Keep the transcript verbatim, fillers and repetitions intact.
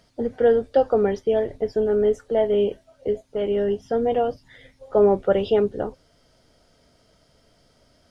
El producto comercial es una mezcla de estereoisómeros como por ejemplo